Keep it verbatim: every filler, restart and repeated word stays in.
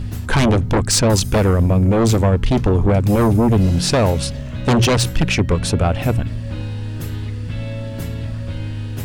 kind of book sells better among those of our people who have no root in themselves than just picture books about heaven?